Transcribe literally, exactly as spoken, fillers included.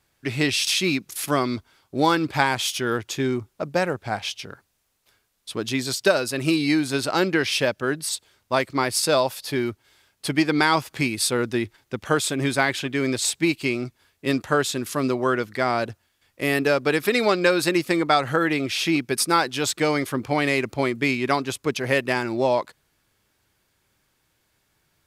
his sheep from one pasture to a better pasture. That's what Jesus does. And he uses under-shepherds like myself to, to be the mouthpiece, or the, the person who's actually doing the speaking in person from the Word of God. And uh, but if anyone knows anything about herding sheep, it's not just going from point A to point B. You don't just put your head down and walk.